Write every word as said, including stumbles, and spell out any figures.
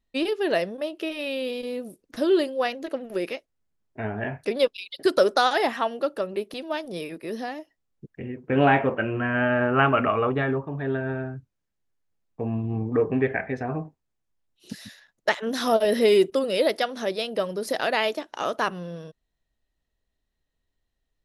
Biết với lại mấy cái thứ liên quan tới công việc ấy. À thế à? Kiểu như việc cứ tự tới à, không có cần đi kiếm quá nhiều kiểu thế. Cái tương lai của Tịnh à, làm ở đó lâu dài luôn không hay là cùng đổi công việc khác hay sao không? Tạm thời thì tôi nghĩ là trong thời gian gần tôi sẽ ở đây chắc ở tầm